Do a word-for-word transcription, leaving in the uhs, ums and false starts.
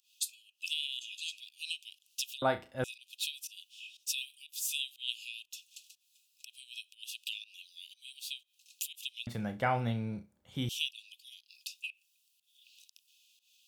Like as that Gowning he